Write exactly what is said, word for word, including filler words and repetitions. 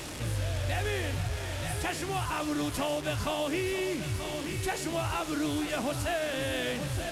ببین چشم و ابرو تو بخواهی چشم و ابروی حسین